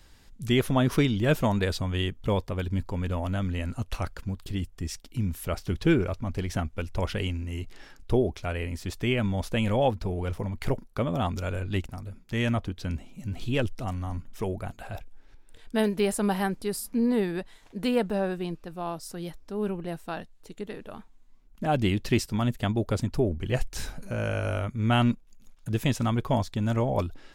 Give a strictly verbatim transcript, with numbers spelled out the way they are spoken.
Det får man ju skilja ifrån det som vi pratar väldigt mycket om idag, nämligen attack mot kritisk infrastruktur. Att man till exempel tar sig in i tågklareringssystem och stänger av tåg eller får dem att krocka med varandra eller liknande. Det är naturligtvis en, en helt annan fråga än det här. Men det som har hänt just nu, det behöver vi inte vara så jätteoroliga för, tycker du då? Ja, det är ju trist om man inte kan boka sin tågbiljett. Men det finns en amerikansk general